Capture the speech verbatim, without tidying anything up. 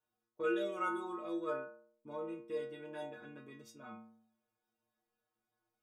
ko lewru rabiul awwal mawninte jibinande annabi l'islam